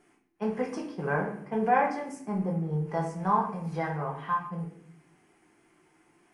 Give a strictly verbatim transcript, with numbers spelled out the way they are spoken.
In particular, convergence in the mean does not in general happen